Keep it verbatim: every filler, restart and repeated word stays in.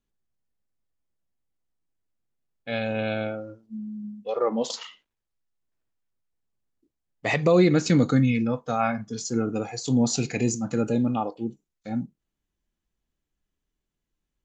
آه بره مصر. بحب قوي ماثيو ماكوني اللي هو بتاع انترستيلر ده، بحسه ممثل كاريزما كده دايما على طول، فاهم.